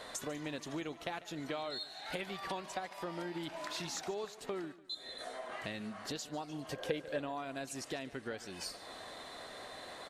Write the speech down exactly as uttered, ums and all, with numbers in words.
Three minutes, Whittle, catch and go. Heavy contact from Moody. She scores two. And just one to keep an eye on as this game progresses.